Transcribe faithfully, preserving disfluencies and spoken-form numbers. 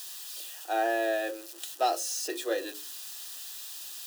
Um, that's situated